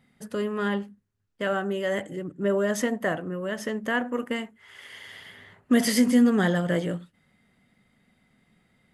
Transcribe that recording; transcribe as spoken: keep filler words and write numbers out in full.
Estoy mal. Ya va, amiga, de- me voy a sentar, me voy a sentar porque me estoy sintiendo mal ahora yo.